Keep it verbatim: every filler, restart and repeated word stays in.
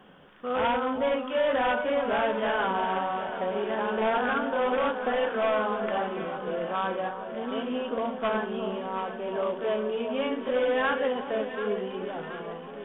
Donde quiera que vaya, se irán ganando los perros, donde que vaya, de mi compañía, que lo que en mi vientre ha de ser su vida.